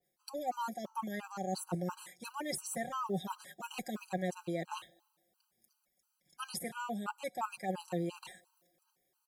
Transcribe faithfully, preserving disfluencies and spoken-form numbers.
ajamaan tapaamaan ja harrastamaan. Ja monesti se rauha on eka, mitä me viedään. Monesti rauha on eka, mikä me viedään.